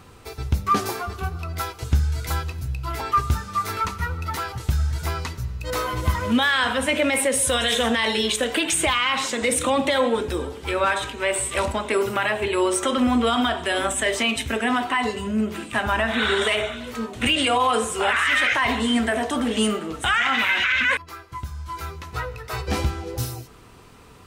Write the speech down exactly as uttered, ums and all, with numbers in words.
Má, você que é minha assessora, jornalista, o que, que você acha desse conteúdo? Eu acho que vai ser, é um conteúdo maravilhoso. Todo mundo ama dança. Gente, o programa tá lindo, tá maravilhoso, é brilhoso. A Xuxa tá linda, tá tudo lindo. Vocês vão amar.